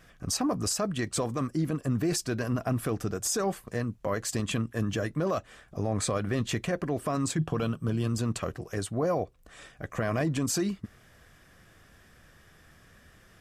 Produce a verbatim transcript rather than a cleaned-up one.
And some of the subjects of them even invested in Unfiltered itself, and by extension in Jake Miller, alongside venture capital funds who put in millions in total as well. A Crown agency